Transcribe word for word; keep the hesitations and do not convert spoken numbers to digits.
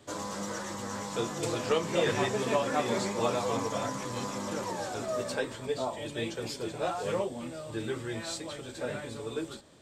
So there's a drum here, the marquee is line up on the back. And the tape from this is being transferred to that one, delivering six foot of tape into the loops.